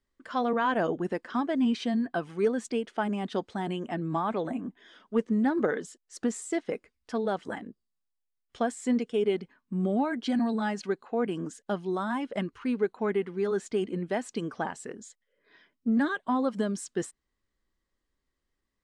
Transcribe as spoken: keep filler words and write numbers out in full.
Colorado with a combination of real estate financial planning and modeling with numbers specific to Loveland, plus syndicated more generalized recordings of live and pre-recorded real estate investing classes, not all of them specific.